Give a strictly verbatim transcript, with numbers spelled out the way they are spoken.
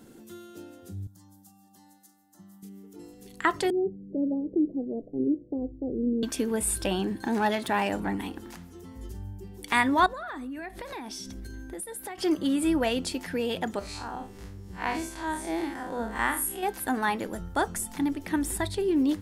After this, go back and cover up any spots that you need to with stain and let it dry overnight. And voila, you are finished! This is such an easy way to create a book haul. I saw it in baskets and lined it with books, and it becomes such a unique